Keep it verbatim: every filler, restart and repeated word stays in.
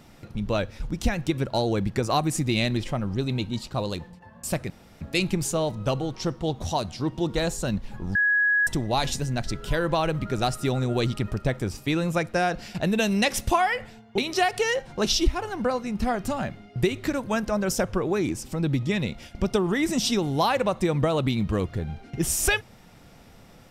me, but we can't give it all away because obviously the anime is trying to really make Ichikawa like second think himself, double, triple, quadruple guess, and to why she doesn't actually care about him because that's the only way he can protect his feelings like that. And then the next part, Rain Jacket, like she had an umbrella the entire time. They could have went on their separate ways from the beginning, but the reason she lied about the umbrella being broken is simply